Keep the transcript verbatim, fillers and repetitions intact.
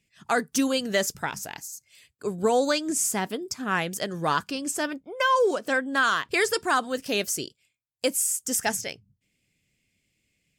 are doing this process. Rolling seven times and rocking seven. No, they're not. Here's the problem with K F C. It's disgusting.